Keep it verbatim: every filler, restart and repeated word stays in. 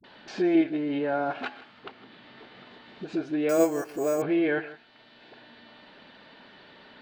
See the, uh, this is the overflow here.